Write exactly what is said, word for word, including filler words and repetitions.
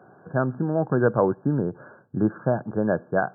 Ça fait un petit moment qu'on les a pas reçus, mais les frères Grenassia